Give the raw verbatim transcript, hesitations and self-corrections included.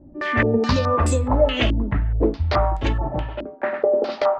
True love the rain.